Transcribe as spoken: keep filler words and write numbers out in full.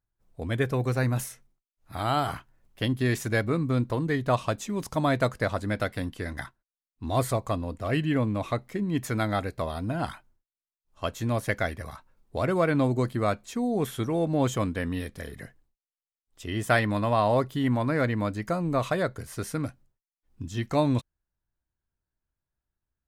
おめでとうございます。ああ、研究室でブンブン飛んでいた蜂を捕まえたくて始めた研究が、まさかの大理論の発見につながるとはな。蜂の世界では、我々の動きは超スローモーションで見えている。小さいものは大きいものよりも時間が早く進む。時間